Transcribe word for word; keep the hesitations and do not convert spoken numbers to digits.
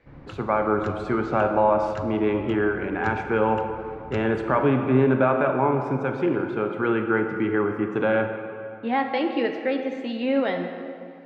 Survivors of suicide loss meeting here in Asheville, and it's probably been about that long since I've seen her, so it's really great to be here with you today. Yeah, thank you. It's great to see you, and